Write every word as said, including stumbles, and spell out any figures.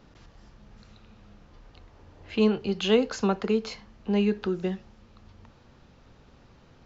финн и джейк смотреть на ютубе